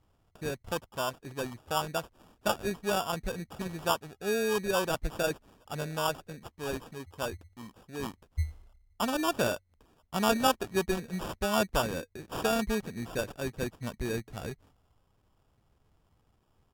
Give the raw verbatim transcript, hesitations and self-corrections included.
the podcast as though you find us. So is uh, I'm putting as soon as up with all the old episodes and a nice inspirational quote each week. And I love it. And I love that you're being inspired by it. It's so important these days, okay to not be okay.